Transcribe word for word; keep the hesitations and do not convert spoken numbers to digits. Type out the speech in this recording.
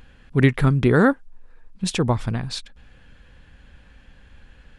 "Would it come dearer?" Mister Boffin asked.